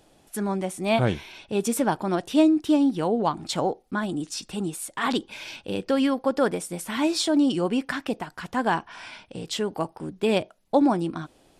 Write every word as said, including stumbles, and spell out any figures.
質問ですね、はい、えー、実はこの天天有網球、毎日テニスあり、えー、ということをですね、最初に呼びかけた方が、えー、中国で主に、まあ、